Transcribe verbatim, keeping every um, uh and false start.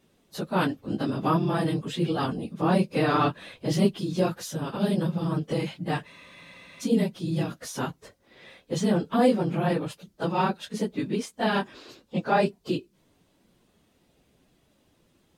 Katsokaa, kun tämä vammainen, kun sillä on niin vaikeaa ja sekin jaksaa aina vaan tehdä. Sinäkin jaksat. Ja se on aivan raivostuttavaa, koska se typistää ne kaikki